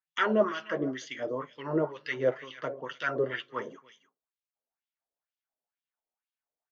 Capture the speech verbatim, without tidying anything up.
Ana mata al investigador con una botella rota cortándole el cuello.